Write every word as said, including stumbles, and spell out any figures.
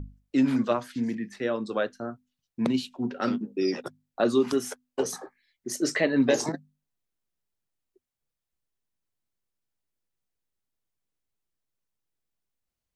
in Waffen, Militär und so weiter nicht gut angelegt. Also das, das, das ist kein Investment.